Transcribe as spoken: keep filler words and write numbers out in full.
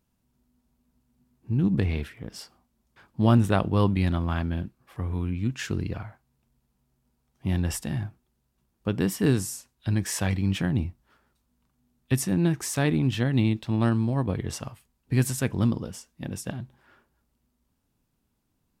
new behaviors, ones that will be in alignment for who you truly are. You understand? But this is an exciting journey. It's an exciting journey to learn more about yourself because it's like limitless. You understand?